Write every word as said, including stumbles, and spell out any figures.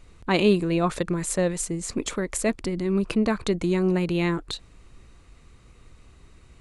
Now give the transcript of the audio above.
I eagerly offered my services, which were accepted, and we conducted the young lady out.